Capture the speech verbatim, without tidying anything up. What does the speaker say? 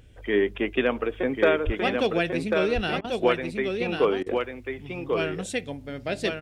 que, que quieran presentar. Que, que ¿Cuánto? ¿cuarenta y cinco días nada más? cuarenta y cinco días. cuarenta y cinco días. Bueno, no sé, me parece... Bueno,